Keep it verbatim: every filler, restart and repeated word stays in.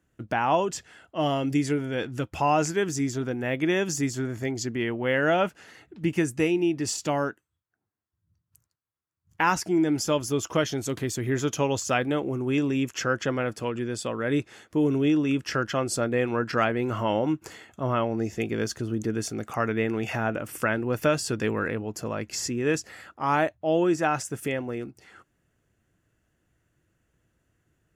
about. Um, these are the, the positives. These are the negatives. These are the things to be aware of, because they need to start asking themselves those questions. Okay, so here's a total side note. When we leave church, I might have told you this already, but when we leave church on Sunday and we're driving home, oh, I only think of this because we did this in the car today and we had a friend with us, so they were able to like see this. I always ask the family,